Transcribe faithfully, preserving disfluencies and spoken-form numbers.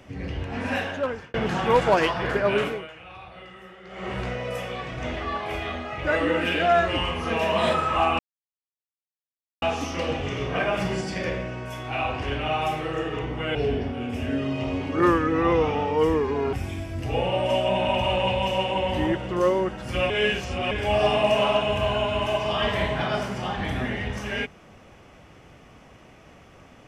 Deep throat.